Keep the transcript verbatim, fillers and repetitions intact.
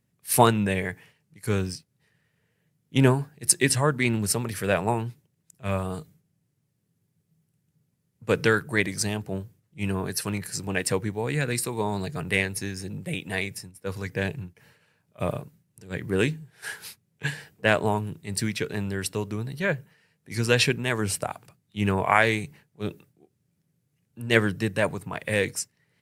fun there because, you know, it's it's hard being with somebody for that long. Uh, but they're a great example. You know, it's funny because when I tell people, oh, yeah, they still go on like on dances and date nights and stuff like that. And uh, they're like, really? That long into each other and they're still doing it? Yeah, because that should never stop. You know, I never did that with my ex.